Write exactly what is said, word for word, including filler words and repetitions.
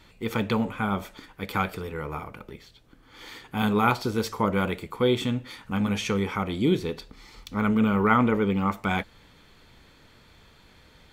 if I don't have a calculator allowed at least. And last is this quadratic equation, and I'm going to show you how to use it. And I'm going to round everything off back.